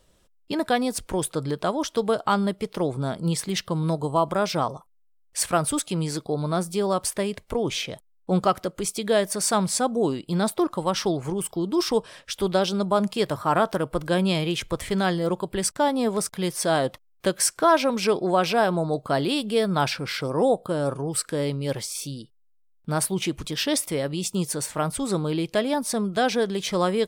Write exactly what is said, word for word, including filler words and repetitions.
И, наконец, просто для того, чтобы Анна Петровна не слишком много воображала. С французским языком у нас дело обстоит проще. Он как-то постигается сам собою и настолько вошел в русскую душу, что даже на банкетах ораторы, подгоняя речь под финальное рукоплескание, восклицают: «Так скажем же уважаемому коллеге наше широкое русское мерси». На случай путешествия объясниться с французом или итальянцем даже для человека